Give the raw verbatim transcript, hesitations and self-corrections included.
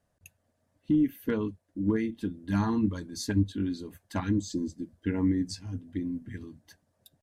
He felt weighted down by the centuries of time since the pyramids had been built.